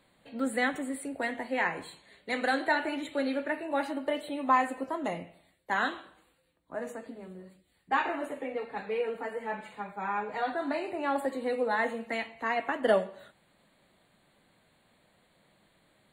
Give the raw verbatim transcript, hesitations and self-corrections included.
duzentos e cinquenta reais. Lembrando que ela tem disponível para quem gosta do pretinho básico também, tá? Olha só que linda. Dá pra você prender o cabelo, fazer rabo de cavalo. Ela também tem alça de regulagem, tá? É padrão.